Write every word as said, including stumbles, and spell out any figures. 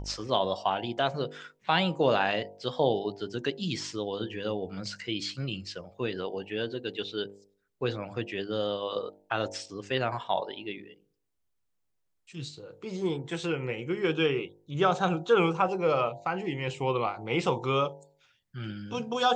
迟早的华丽，但是翻译过来之后的这个意思，我是觉得我们是可以心领神会的。我觉得这个就是为什么会觉得它的词非常好的一个原因。确实，毕竟就是每一个乐队一定要唱出，正如他这个番剧里面说的嘛，每一首歌，嗯，不不要